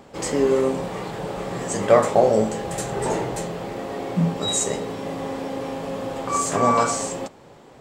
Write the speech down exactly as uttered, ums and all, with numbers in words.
Two. It's a Darkhold. Let's see. Some of us